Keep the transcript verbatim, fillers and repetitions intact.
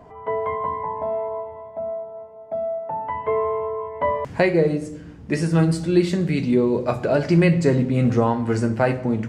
Hi guys, this is my installation video of the Ultimate Jelly Bean ROM version five point one.